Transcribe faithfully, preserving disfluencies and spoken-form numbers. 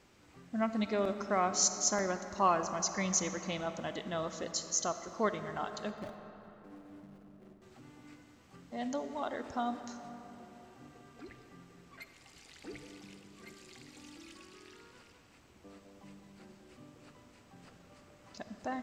We're not going to go across. Sorry about the pause. My screensaver came up and I didn't know if it stopped recording or not. Okay. And the water pump. Come back